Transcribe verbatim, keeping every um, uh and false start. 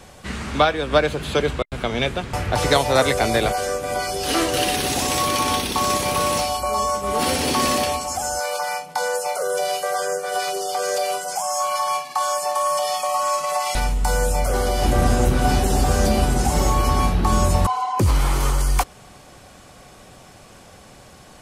varios, varios accesorios para esta camioneta, así que vamos a darle candela.